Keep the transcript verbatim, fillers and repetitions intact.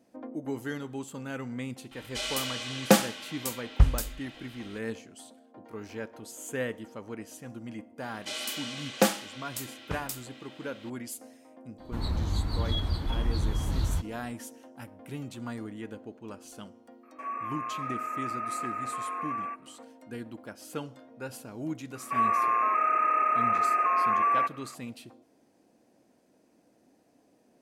O governo Bolsonaro mente que a reforma administrativa vai combater privilégios. O projeto segue favorecendo militares, políticos, magistrados e procuradores, enquanto destrói áreas essenciais à grande maioria da população. Lute em defesa dos serviços públicos, da educação, da saúde e da ciência. Índice, Sindicato Docente,